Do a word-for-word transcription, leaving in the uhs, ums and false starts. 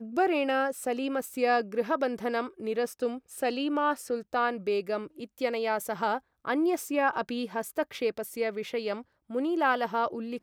अक्बरेण सलीमस्य गृहबन्धनं निरस्तुं सलीमा सुल्तान् बेगम् इत्यनया सह अन्यस्य अपि हस्तक्षेपस्य विषयं मुनिलालः उल्लिखितवान्।